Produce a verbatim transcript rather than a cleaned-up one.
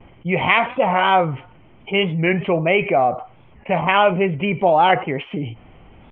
you have to have his mental makeup to have his deep ball accuracy.